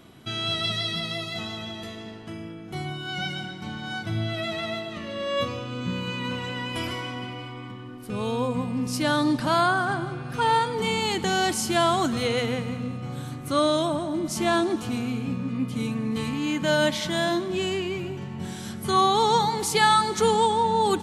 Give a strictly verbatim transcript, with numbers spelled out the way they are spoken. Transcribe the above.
总想看看你的笑脸，总想听听你的声音，总想住